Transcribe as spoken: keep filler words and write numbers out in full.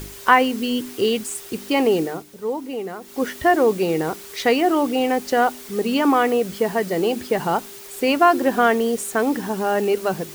I we adds इत्यनेन रोगेण कुष्ठरोगेण क्षयरोगेण च म्रियमाणेभ्यः जनेभ्यः सेवागृहाणि सङ्घः निर्वहति।